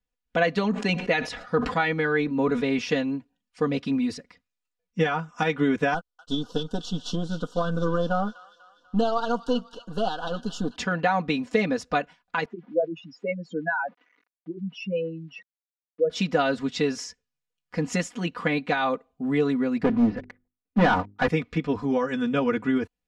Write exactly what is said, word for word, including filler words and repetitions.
but I don't think that's her primary motivation for making music. Yeah, I agree with that. Do you think that she chooses to fly under the radar? No, I don't think that. I don't think she would turn down being famous, but I think whether she's famous or not wouldn't change what she does, which is consistently crank out really, really good music. Yeah, I think people who are in the know would agree with